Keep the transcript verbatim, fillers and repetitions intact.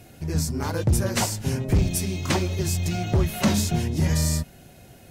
Is not a test. P T Green is D-boy fresh. Yes.